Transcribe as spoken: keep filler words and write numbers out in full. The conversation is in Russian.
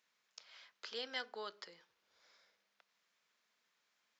племя готы